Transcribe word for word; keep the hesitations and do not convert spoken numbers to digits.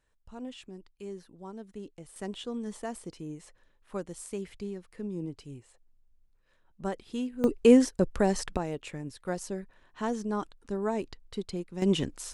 Punishment is one of the essential necessities for the safety of communities. But he who is oppressed by a transgressor has not the right to take vengeance.